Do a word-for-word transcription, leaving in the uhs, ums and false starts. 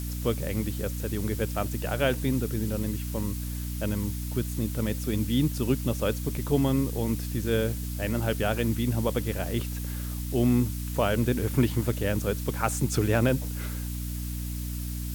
Salzburg eigentlich erst seit ich ungefähr zwanzig Jahre alt bin. Da bin ich dann nämlich von einem kurzen Intermezzo in Wien zurück nach Salzburg gekommen und diese eineinhalb Jahre in Wien haben aber gereicht, um vor allem den öffentlichen Verkehr in Salzburg hassen zu lernen.